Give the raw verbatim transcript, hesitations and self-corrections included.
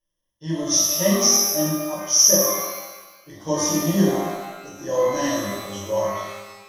He was tense and upset because he knew that the old man was right.